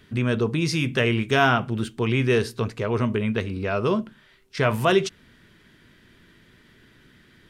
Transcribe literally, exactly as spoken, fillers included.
αντιμετωπίσει τα υλικά από τους πολίτες των διακόσιες πενήντα χιλιάδων και να βάλει